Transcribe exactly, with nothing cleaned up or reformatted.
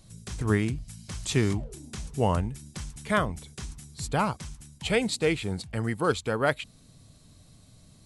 Three, two, one, count. Stop. Change stations and reverse direction.